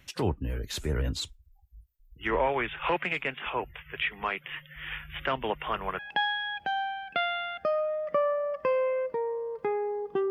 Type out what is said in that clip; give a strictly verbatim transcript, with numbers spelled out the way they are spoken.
extraordinary experience. You're always hoping against hope that you might stumble upon one of